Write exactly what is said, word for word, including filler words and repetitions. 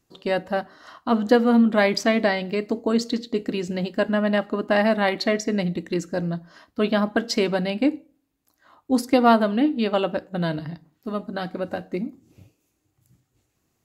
किया था। अब जब हम राइट साइड आएंगे तो कोई स्टिच डिक्रीज़ नहीं करना, मैंने आपको बताया है राइट साइड से नहीं डिक्रीज़ करना। तो यहाँ पर छः बनेंगे, उसके बाद हमने ये वाला बनाना है, तो मैं बना के बताती हूँ।